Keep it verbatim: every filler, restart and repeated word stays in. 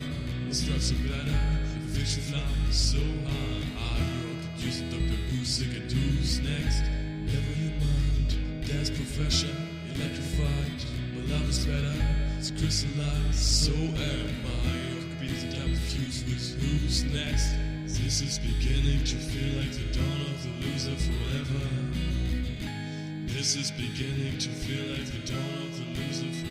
It's not so better, the fish is flying so high. You're producer Doctor Who's sick and who's next? Never your mind, dance profession, electrified. My love is better, it's crystallized, so am I. Your computer's a time fused with who's next? This is beginning to feel like the dawn of the loser forever. This is beginning to feel like the dawn of the loser forever.